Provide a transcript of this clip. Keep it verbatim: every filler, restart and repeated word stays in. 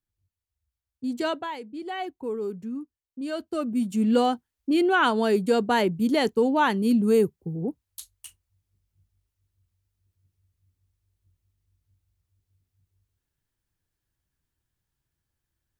Ìjọba ìbílẹ̀ Ìkòròdú ni ó tóbi jùlọ nínú àwọn ìjọba ìbílẹ̀ tó wà nílùú Èkó.